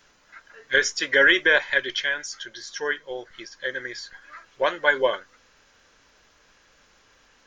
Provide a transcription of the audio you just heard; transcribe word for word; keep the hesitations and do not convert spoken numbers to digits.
Estigarribia had a chance to destroy all his enemies one by one.